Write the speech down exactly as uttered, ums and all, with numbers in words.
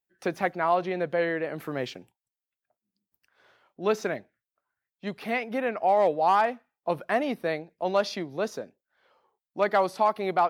to technology and the barrier to information. Listening. You can't get an R O I of anything unless you listen. Like I was talking about